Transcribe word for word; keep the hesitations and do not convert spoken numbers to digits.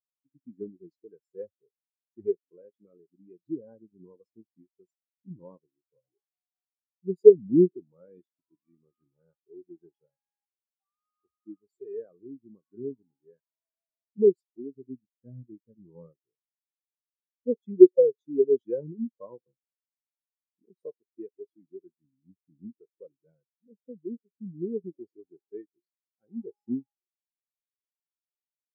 e que fizemos a escolha certa se reflete na alegria diária de novas conquistas e novas vitórias. Você é muito mais do que podia imaginar ou desejar, porque você é, além de uma grande mulher, uma esposa dedicada e carinhosa. Motivos para te elogiar não me faltam, não só porque é possuidora de infinitas qualidades, mas também porque, mesmo com seus defeitos, ainda assim,